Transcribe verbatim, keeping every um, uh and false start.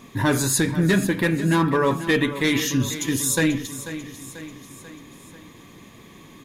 has a significant number of dedications to Saint